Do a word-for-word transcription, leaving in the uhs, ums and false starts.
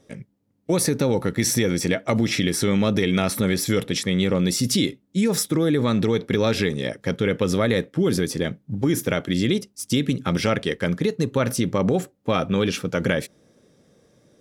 После того, как исследователи обучили свою модель на основе сверточной нейронной сети, ее встроили в Android-приложение, которое позволяет пользователям быстро определить степень обжарки конкретной партии бобов по одной лишь фотографии.